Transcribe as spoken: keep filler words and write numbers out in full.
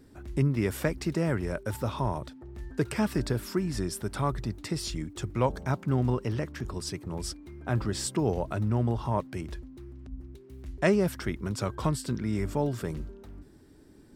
in the affected area of the heart. The catheter freezes the targeted tissue to block abnormal electrical signals and restore a normal heartbeat. A F treatments are constantly evolving.